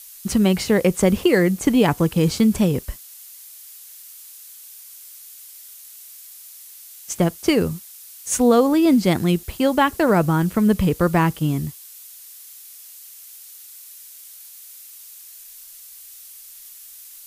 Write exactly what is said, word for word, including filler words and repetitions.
to make sure it's adhered to the application tape. Step two. Slowly and gently peel back the rub-on from the paper backing.